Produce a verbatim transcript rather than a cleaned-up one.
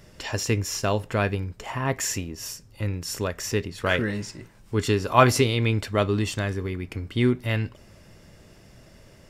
testing self-driving taxis in select cities, right? Crazy. Which is obviously aiming to revolutionize the way we compute. And